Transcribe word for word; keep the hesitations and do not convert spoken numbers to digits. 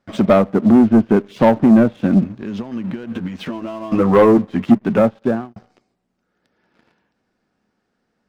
about that loses its saltiness and is only good to be thrown out on the road to keep the dust down.